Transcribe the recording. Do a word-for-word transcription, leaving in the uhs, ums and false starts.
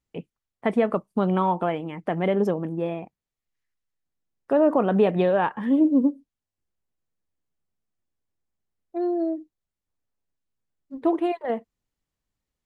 ถ้าเทียบกับเมืองนอกอะไรอย่างเงี้ยแต่ไม่ได้รู้สึกว่ามันแย่ก็จะกฎระเบียบเยอะอะอืมทุกที่เลย